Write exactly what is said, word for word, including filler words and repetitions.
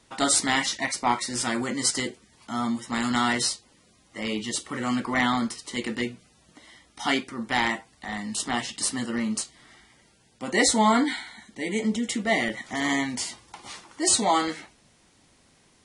does smash Xboxes. I witnessed it um, with my own eyes. They just put it on the ground, take a big pipe or bat, and smash it to smithereens. But this one, they didn't do too bad. And this one,